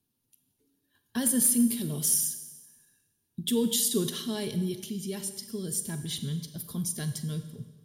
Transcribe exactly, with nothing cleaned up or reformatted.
As a synkelos, George stood high in the ecclesiastical establishment of Constantinople.